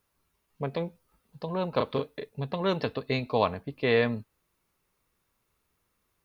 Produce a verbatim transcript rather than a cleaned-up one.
มันต้องมันต้องเริ่มกับตัวเอมันต้องเริ่มจากตัวเองก่อนอะพี่เกม